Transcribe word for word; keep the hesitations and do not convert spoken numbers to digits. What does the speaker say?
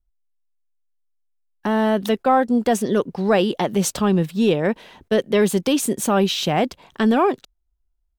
Uh, the garden doesn't look great at this time of year, but there's a decent-sized shed and there aren't